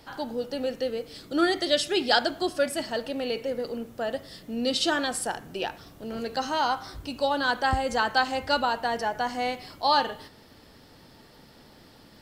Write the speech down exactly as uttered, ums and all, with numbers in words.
को घोलते मिलते हुए उन्होंने तेजस्वी यादव को फिर से हल्के में लेते हुए उन पर निशाना साध दिया। उन्होंने कहा कि कौन आता है जाता है, कब आता जाता है और